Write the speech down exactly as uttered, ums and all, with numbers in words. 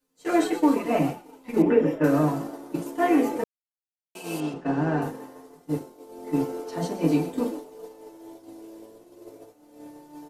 시월 십오일에 되게 오래됐어요. 이 스타일리스트가 이제 그 자신의 이제 유튜브